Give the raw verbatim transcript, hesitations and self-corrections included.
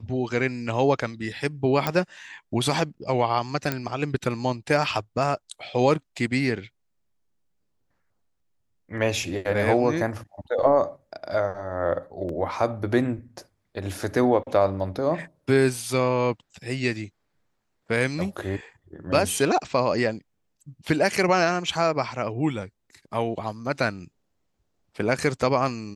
غير ان هو كان بيحب واحده، وصاحب او عامه المعلم بتاع المنطقه حبها، حوار كبير. ماشي، يعني هو فاهمني؟ كان في منطقة آه وحب بنت الفتوة بتاع المنطقة. بالظبط، هي دي. فاهمني؟ اوكي بس ماشي. لا، ف يعني في الاخر بقى انا مش حابب احرقهولك او عامه. في الاخر طبعا